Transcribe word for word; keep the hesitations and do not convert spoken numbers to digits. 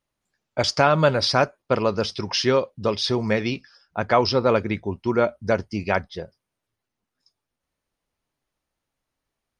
Està amenaçat per la destrucció del seu medi a causa de l'agricultura d'artigatge.